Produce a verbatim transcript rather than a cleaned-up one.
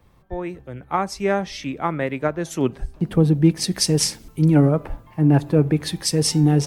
apoi în Asia și America de Sud. It was a big success in Europe and after a big success in Asia.